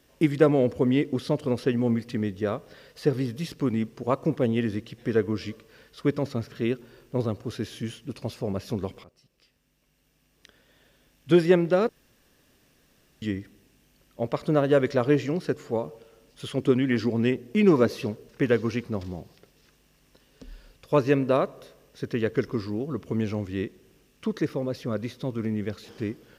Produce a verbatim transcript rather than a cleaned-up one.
Évidemment, en premier, au Centre d'enseignement multimédia, service disponible pour accompagner les équipes pédagogiques souhaitant s'inscrire dans un processus de transformation de leur pratique. Deuxième date, en partenariat avec la région, cette fois, se sont tenues les journées Innovation pédagogique normande. Troisième date, c'était il y a quelques jours, le premier janvier, toutes les formations à distance de l'université